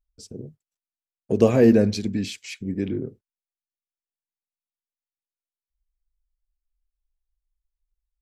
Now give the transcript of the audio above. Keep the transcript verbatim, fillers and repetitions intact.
mesela. O daha eğlenceli bir işmiş gibi geliyor.